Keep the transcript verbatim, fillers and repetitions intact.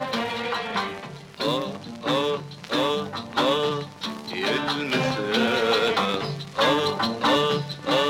آه آه آه آه يا المسألة آه آه